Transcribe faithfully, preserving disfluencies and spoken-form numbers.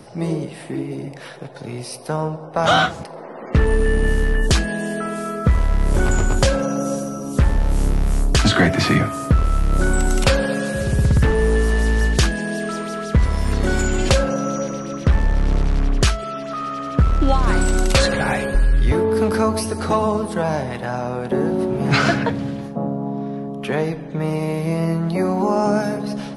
me free, but please don't bite. It's great to see you. Why? Sky, you can coax the cold right out of me. Drape me in your warmth,